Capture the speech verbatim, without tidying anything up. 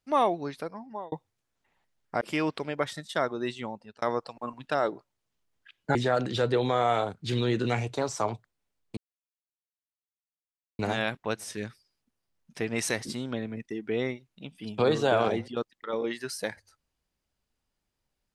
Mal, hoje tá normal. Aqui eu tomei bastante água desde ontem. Eu tava tomando muita água. Aí já, já deu uma diminuída na retenção, né? É, pode ser. Treinei certinho, me alimentei bem. Enfim, Pois deu, é, deu- aí ué. de ontem pra hoje deu certo.